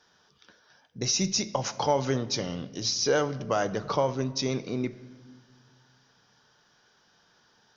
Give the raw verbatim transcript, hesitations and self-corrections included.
The City of Covington is served by the Covington Independent